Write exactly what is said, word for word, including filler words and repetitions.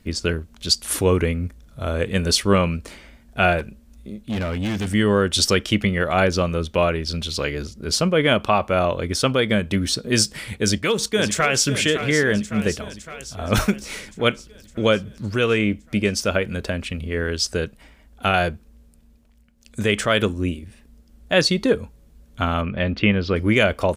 They're just floating uh, in this room. Uh, you know, you, the viewer, just like keeping your eyes on those bodies and just like, is, is somebody going to pop out? Like, is somebody going to do, so, is, is a ghost going to try some shit try here? And they don't. Uh, what, what really begins to heighten the tension here is that uh, they try to leave, as you do. Um, and Tina's like, we got to call